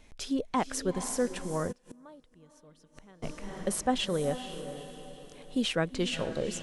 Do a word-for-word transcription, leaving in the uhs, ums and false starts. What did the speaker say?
T X with a search warrant might be a source of panic, especially if... He shrugged his shoulders.